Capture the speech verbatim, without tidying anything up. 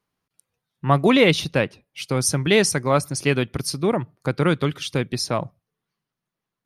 Могу ли я считать, что Ассамблея согласна следовать процедурам, которые я только что описал?